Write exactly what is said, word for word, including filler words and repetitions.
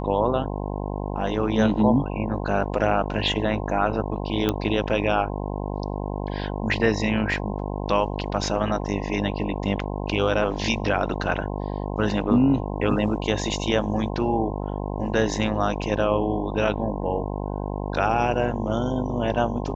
escola. Aí eu ia Uhum. correndo, cara, pra, pra chegar em casa, porque eu queria pegar uns desenhos top que passava na T V naquele tempo, que eu era vidrado, cara. Por exemplo, Hum. eu lembro que assistia muito um desenho lá que era o Dragon Ball. Cara, mano, era muito